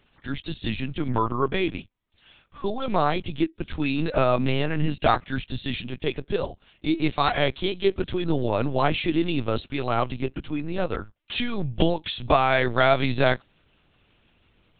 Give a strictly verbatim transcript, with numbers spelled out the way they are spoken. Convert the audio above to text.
doctor's decision to murder a baby. Who am I to get between a man and his doctor's decision to take a pill? If I, I can't get between the one, why should any of us be allowed to get between the other? Two books by Ravi Zacharias.